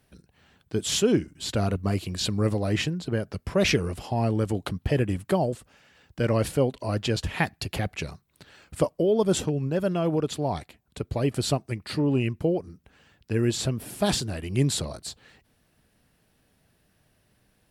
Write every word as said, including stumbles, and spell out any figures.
that Sue started making some revelations about the pressure of high-level competitive golf that I felt I just had to capture. For all of us who'll never know what it's like to play for something truly important, there is some fascinating insights